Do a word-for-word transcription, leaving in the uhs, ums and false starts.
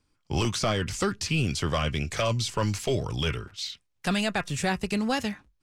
Luke sired thirteen surviving cubs from four litters. Coming up after traffic and weather.